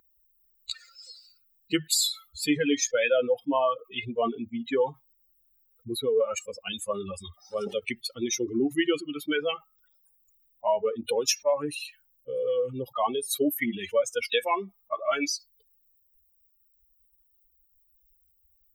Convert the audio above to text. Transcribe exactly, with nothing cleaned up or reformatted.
Gibt es sicherlich später nochmal irgendwann ein Video. Muss mir aber erst was einfallen lassen, weil da gibt es eigentlich schon genug Videos über das Messer. Aber in deutschsprachig äh, noch gar nicht so viele. Ich weiß, der Stefan hat eins.